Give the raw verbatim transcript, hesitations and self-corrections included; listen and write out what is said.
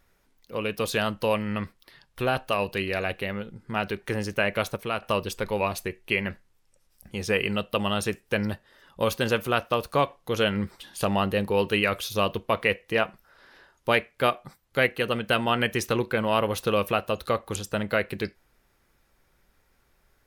oli tosiaan ton Flatoutin jälkeen. Mä tykkäsin sitä ekasta Flatoutista kovastikin. Ja se innottamana sitten ostin sen Flatout kakkosen saman tien, kun oltiin jakso saatu paketti. Ja vaikka kaikkialta, mitä mä oon netistä lukenut arvostelua Flatout kakkosesta, niin kaikki tykkää